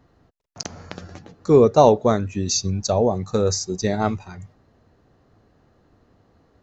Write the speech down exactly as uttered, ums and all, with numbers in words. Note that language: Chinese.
各道观举行早晚课的时间安排